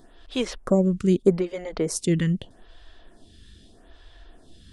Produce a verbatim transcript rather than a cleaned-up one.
He's probably a divinity student.